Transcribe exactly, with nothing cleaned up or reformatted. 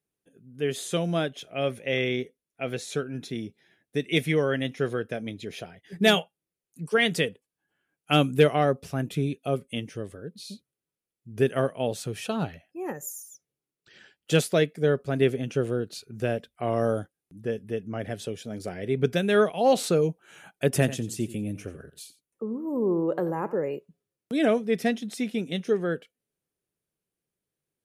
there's so much of a of a certainty that if you are an introvert, that means you're shy. Now, granted, um, there are plenty of introverts that are also shy. Yes. Just like there are plenty of introverts that are that that might have social anxiety, but then there are also attention-seeking introverts. Ooh, elaborate. You know, the attention-seeking introvert